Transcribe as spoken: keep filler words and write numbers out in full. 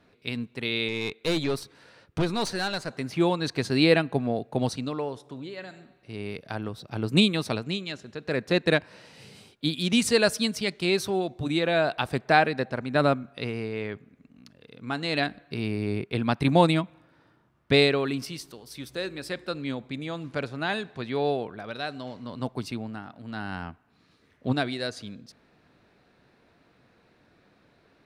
entre ellos pues no se dan las atenciones que se dieran como, como si no los tuvieran eh, a, los, a los niños, a las niñas, etcétera, etcétera. Y, y dice la ciencia que eso pudiera afectar de determinada eh, manera eh, el matrimonio, pero le insisto, si ustedes me aceptan mi opinión personal, pues yo la verdad no, no, no coincido una, una, una vida sin...